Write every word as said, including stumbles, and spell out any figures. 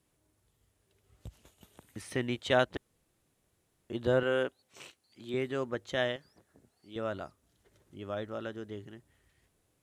इससे नीचे आते, इधर ये जो बच्चा है, ये वाला, ये वाइट वाला जो देख रहे हैं,